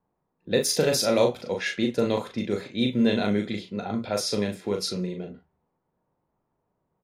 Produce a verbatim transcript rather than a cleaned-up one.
Letzteres erlaubt auch später noch die durch Ebenen ermöglichten Anpassungen vorzunehmen.